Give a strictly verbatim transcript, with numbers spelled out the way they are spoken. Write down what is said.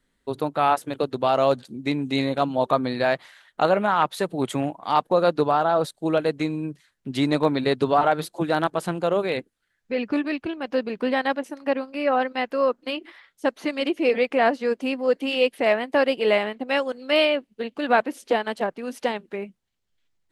सोचता हूँ काश मेरे को दोबारा वो दिन जीने का मौका मिल जाए। अगर मैं आपसे पूछूं, आपको अगर दोबारा स्कूल वाले दिन जीने को मिले, दोबारा आप स्कूल जाना पसंद करोगे? बिल्कुल बिल्कुल, मैं तो बिल्कुल जाना पसंद करूंगी। और मैं तो अपनी सबसे मेरी फेवरेट क्लास जो थी वो थी एक सेवेंथ और एक इलेवेंथ, मैं उनमें बिल्कुल वापस जाना चाहती हूँ उस टाइम पे।